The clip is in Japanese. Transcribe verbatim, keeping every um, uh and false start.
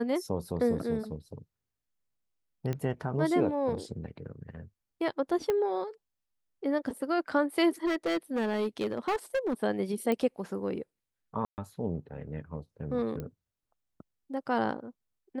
ね。そうそうそうそうそうそう。全然楽しいは楽しいんだけどね。いや、私も、え、なんかすごい完成されたやつならいいけど、ハウステンボスはね、実際結構すごいよ。ああ、そうみたいね、ハウステンボス。うん。だから、なん